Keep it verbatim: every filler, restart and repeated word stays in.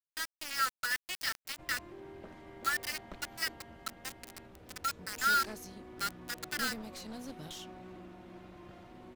Przy okazji, nie wiem jak się nazywasz.